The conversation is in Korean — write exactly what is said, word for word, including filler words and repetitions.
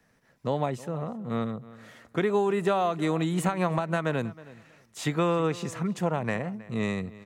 너무 맛있어. 어. 그리고 우리 저기 오늘 이상형 만나면은 지그시 삼 초라네. 예.